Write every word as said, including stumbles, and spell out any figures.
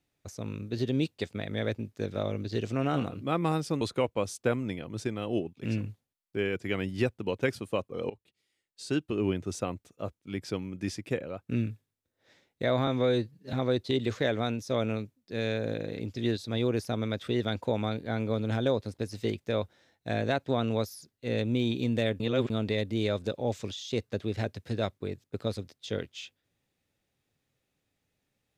som betyder mycket för mig, men jag vet inte vad de betyder för någon annan. Men han är sån att skapa stämningar med sina ord. Liksom. Mm. Det jag tycker han är en jättebra textförfattare och superointressant att liksom dissekera. Mm. Ja, och han var ju, han var ju tydlig själv. Han sa i någon eh, intervju som han gjorde i samband med att skivan kom angående den här låten specifikt då. Uh, that one was uh, me in there delivering on the idea of the awful shit that we've had to put up with because of the church.